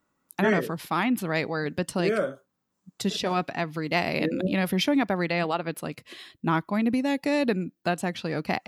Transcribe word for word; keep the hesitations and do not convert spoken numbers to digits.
I don't yeah. know if refine's the right word, but to like yeah. to show up every day. And, you know, if you're showing up every day, a lot of it's like not going to be that good. And that's actually okay.